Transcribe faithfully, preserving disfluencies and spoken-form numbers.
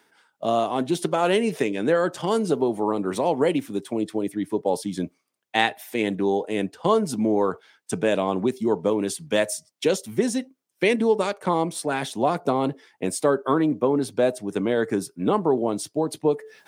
uh, on just about anything. And there are tons of over-unders already for the twenty twenty-three football season at FanDuel, and tons more to bet on with your bonus bets. Just visit FanDuel.com slash locked on and start earning bonus bets with America's number one sportsbook.